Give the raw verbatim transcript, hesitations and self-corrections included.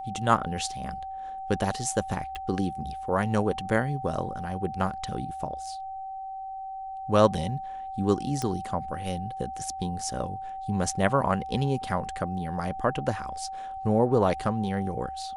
You do not understand, but that is the fact, believe me, for I know it very well, and I would not tell you false. Well then, you will easily comprehend that this being so, you must never on any account come near my part of the house, nor will I come near yours.